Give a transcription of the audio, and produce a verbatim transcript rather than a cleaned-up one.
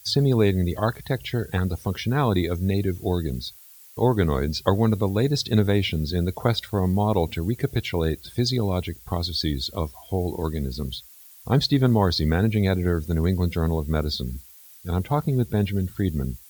simulating the architecture and the functionality of native organs. Organoids are one of the latest innovations in the quest for a model to recapitulate physiologic processes of whole organisms. I'm Stephen Morrissey, Managing Editor of the New England Journal of Medicine, and I'm talking with Benjamin Friedman,